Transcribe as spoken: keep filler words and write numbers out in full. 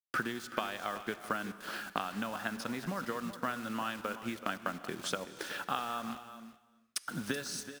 produced by our good friend uh, Noah Henson. He's more Jordan's friend than mine, but he's my friend too. So um, this